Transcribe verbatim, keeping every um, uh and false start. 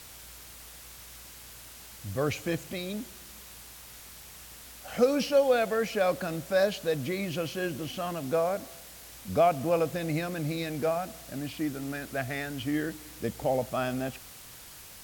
Verse fifteen. Whosoever shall confess that Jesus is the Son of God, God dwelleth in him and he in God. Let me see the, the hands here that qualify in that.